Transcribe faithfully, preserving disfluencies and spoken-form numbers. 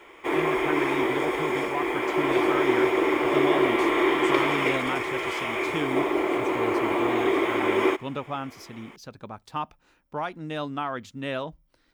in the Premier League. Liverpool beat Watford two nil earlier. At the moment, Burnley nil, Manchester City two. Gundogan to City set to go back top. Brighton nil, Norwich nil.